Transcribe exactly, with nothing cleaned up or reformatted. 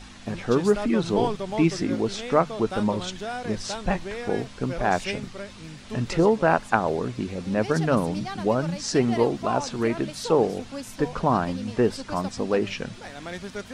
At her refusal, Disi was struck with the most respectful compassion. Until that hour he had never known one single lacerated soul decline this consolation.